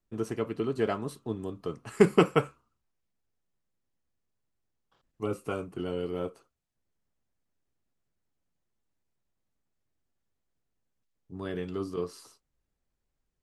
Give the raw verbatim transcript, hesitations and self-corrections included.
En ese capítulo lloramos un montón. Bastante, la verdad. Mueren los dos.